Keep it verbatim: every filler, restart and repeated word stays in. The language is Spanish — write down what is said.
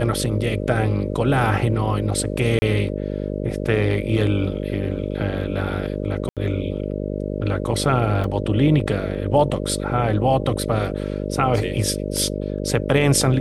nos inyectan colágeno y no sé qué, este, y el, el, la, la, el, la cosa botulínica, el botox, ajá, el botox, para, ¿sabes? Sí. Y se, se prensan